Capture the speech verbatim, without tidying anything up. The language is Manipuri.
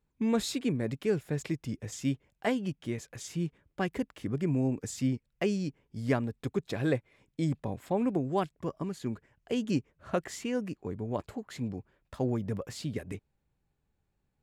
ꯃꯁꯤꯒꯤ ꯃꯦꯗꯤꯀꯦꯜ ꯐꯦꯁꯤꯂꯤꯇꯤ ꯑꯁꯤ ꯑꯩꯒꯤ ꯀꯦꯁ ꯑꯁꯤ ꯄꯥꯏꯈꯠꯈꯤꯕꯒꯤ ꯃꯑꯣꯡ ꯑꯁꯤ ꯑꯩ ꯌꯥꯝꯅ ꯇꯨꯀꯠꯆꯍꯜꯂꯦ꯫ ꯏ-ꯄꯥꯎ ꯐꯥꯎꯅꯕ ꯋꯥꯠꯄ ꯑꯃꯁꯨꯡ ꯑꯩꯒꯤ ꯍꯛꯁꯦꯜꯒꯤ ꯑꯣꯏꯕ ꯋꯥꯊꯣꯛꯁꯤꯡꯕꯨ ꯊꯑꯣꯏꯗꯕ ꯑꯁꯤ ꯌꯥꯗꯦ꯫